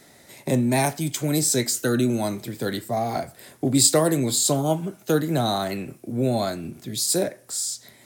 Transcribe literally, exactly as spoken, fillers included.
and Matthew twenty-six, thirty-one through thirty-five. We'll be starting with Psalm thirty-nine, one through six.